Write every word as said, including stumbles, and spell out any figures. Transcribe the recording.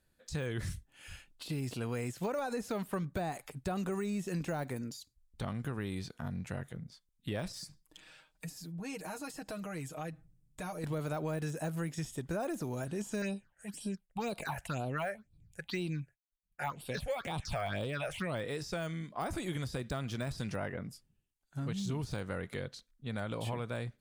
Two. Jeez Louise. What about this one from Beck? Dungarees and Dragons. Dungarees and Dragons. Yes. It's weird. As I said dungarees, I doubted whether that word has ever existed, but that is a word. It's a, it's a work attire, right? A jean outfit. It's work attire, yeah, that's right. It's um. I thought you were going to say Dungeness and Dragons, um, which is also very good. You know, a little true. holiday